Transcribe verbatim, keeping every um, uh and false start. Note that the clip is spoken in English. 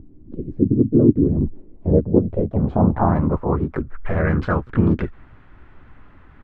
It was a blow to him, and it would take him some time before he could prepare himself to meet it.